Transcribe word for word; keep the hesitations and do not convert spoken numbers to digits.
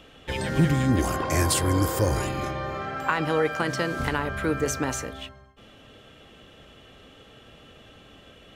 Who do you want answering the phone? I'm Hillary Clinton, and I approve this message.